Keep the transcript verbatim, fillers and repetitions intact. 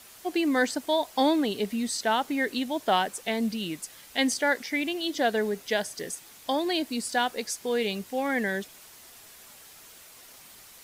will be merciful only if you stop your evil thoughts and deeds and start treating each other with justice, only if you stop exploiting foreigners